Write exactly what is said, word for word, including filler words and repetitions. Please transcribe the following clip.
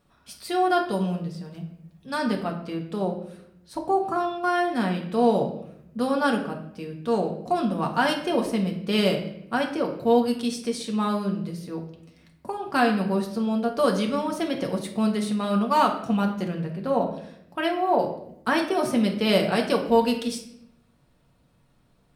必要だと思うんですよね。なんでかっていうと、そこを考えないとどうなるかっていうと、今度は相手を責めて相手を攻撃してしまうんですよ。今回のご質問だと自分を責めて落ち込んでしまうのが困ってるんだけど、これを相手を責めて相手を攻撃し